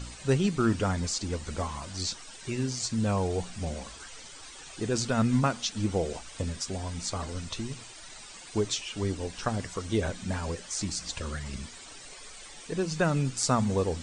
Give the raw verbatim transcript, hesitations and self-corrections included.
The Hebrew dynasty of the gods is no more. It has done much evil in its long sovereignty, which we will try to forget now it ceases to reign. It has done some little